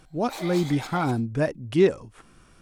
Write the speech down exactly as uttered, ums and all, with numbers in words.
What lay behind that give?